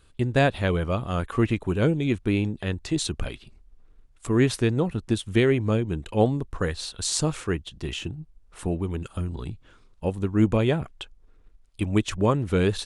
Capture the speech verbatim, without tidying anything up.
In that, however, our critic would only have been anticipating. For is there not at this very moment on the press a suffrage edition, for women only, of the Rubaiyat, in which one verse